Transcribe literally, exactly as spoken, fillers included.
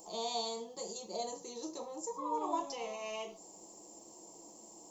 And if Anastasia's coming, so I want to watch it.